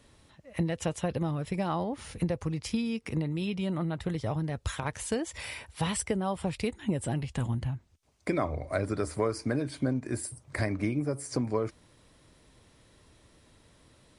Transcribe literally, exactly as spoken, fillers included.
in letzter Zeit immer häufiger auf, in der Politik, in den Medien und natürlich auch in der Praxis. Was genau versteht man jetzt eigentlich darunter? Genau, also das Wolfsmanagement ist kein Gegensatz zum Wolf.